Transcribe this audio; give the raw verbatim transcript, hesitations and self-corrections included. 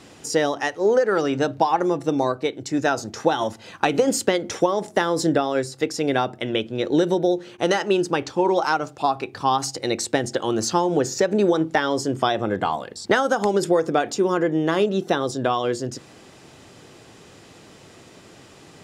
Sale at literally the bottom of the market in two thousand twelve. I then spent twelve thousand dollars fixing it up and making it livable, and that means my total out-of-pocket cost and expense to own this home was seventy-one thousand five hundred dollars. Now the home is worth about two hundred ninety thousand dollars, and